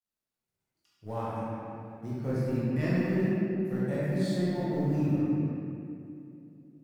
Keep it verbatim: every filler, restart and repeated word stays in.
Why? Because the enemy for every single believer